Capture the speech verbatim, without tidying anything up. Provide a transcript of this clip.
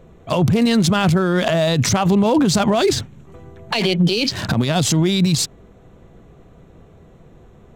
Opinions Matter uh, travel mug, is that right? I did indeed. And we asked a really